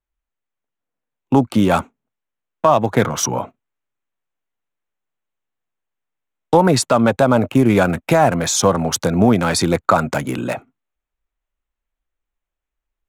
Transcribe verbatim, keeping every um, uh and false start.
Lukija Paavo Kerosuo. Omistamme tämän kirjan käärmesormusten muinaisille kantajille.